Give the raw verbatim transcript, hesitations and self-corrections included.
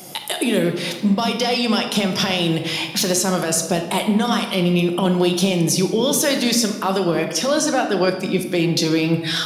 You know, by day you might campaign for the some of us, but at night and in, on weekends you also do some other work. Tell us about the work that you've been doing